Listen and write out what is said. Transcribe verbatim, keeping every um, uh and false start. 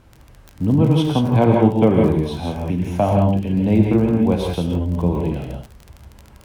Numerous comparable burials have been found in neighboring western Mongolia.